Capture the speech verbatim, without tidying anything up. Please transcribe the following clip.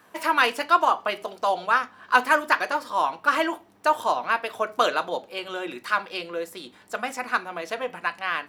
ทำไมฉันก็บอกไปตรงๆว่าเอาถ้ารู้จักกับเจ้าของก็ให้ลูกเจ้าของอะเป็นคนเปิดระบบเองเลยหรือทำเองเลยสิจะไม่ฉันทำทำไมฉันเป็นพนักงาน